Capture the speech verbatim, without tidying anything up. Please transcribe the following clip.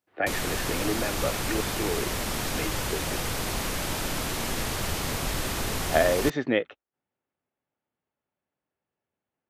Thanks for listening, and remember, your story needs to be. Hey, this is Nick.